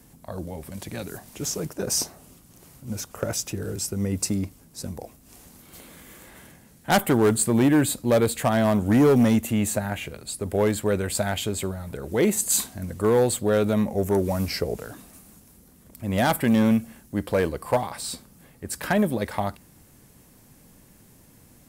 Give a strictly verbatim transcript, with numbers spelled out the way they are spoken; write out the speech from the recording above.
are woven together, just like this. And this crest here is the Métis symbol. Afterwards, the leaders let us try on real Métis sashes. The boys wear their sashes around their waists, and the girls wear them over one shoulder. In the afternoon, we play lacrosse. It's kind of like hockey.